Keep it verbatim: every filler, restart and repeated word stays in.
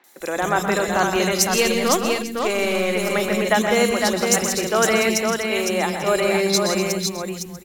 programa, pero también es cierto que de forma intermitente pues, escritores, actores, humoristas.